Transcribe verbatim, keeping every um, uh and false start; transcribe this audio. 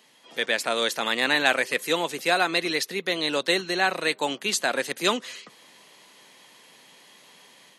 Pepe ha estado esta mañana en la recepción oficial a Meryl Streep en el Hotel de la Reconquista, recepción